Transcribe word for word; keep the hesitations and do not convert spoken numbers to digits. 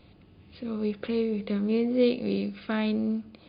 so we play with the music, we find